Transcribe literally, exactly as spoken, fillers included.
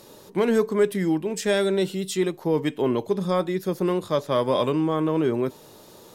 Türkmen hökümeti ýurdun çägine hiç ýyly Covid on dokuz hadisasynyň hasaby alynmandygyny öňe